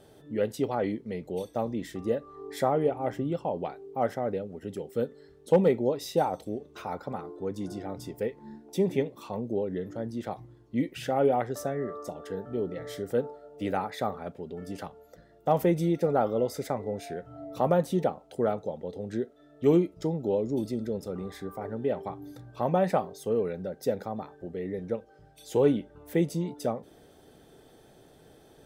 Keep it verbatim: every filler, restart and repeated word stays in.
原计划于美国当地时间十二月二十一号晚二十二点五十九分从美国西雅图塔科马国际机场起飞，经停韩国仁川机场，于十二月二十三日早晨六点十分抵达上海浦东机场。当飞机正在俄罗斯上空时，航班机长突然广播通知，由于中国入境政策临时发生变化，航班上所有人的健康码不被认证，所以飞机将